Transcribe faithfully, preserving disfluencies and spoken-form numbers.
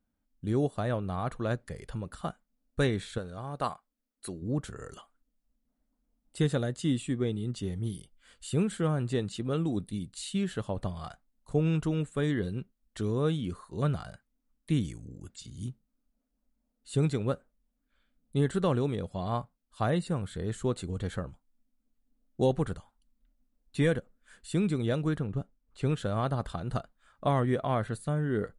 刘海要拿出来给他们看，被沈阿大阻止了。接下来继续为您解密刑事案件奇闻录第七十号档案，空中飞人折翼河南第五集。刑警问：你知道刘敏华还向谁说起过这事儿吗？我不知道。接着刑警言归正传，请沈阿大谈谈二月二十三日